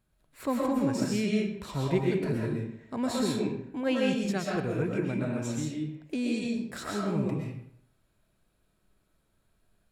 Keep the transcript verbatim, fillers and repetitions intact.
ꯐꯝꯐꯝ ꯑꯁꯤ ꯊꯥꯎꯔꯦꯛꯅ ꯊꯜꯂꯦ ꯑꯃꯁꯨꯡ ꯃꯩ ꯆꯥꯛꯄ ꯔꯕꯔꯒꯤ ꯃꯅꯝ ꯑꯁꯤ ꯑꯩ ꯈꯥꯡꯕ ꯉꯝꯗꯦ꯫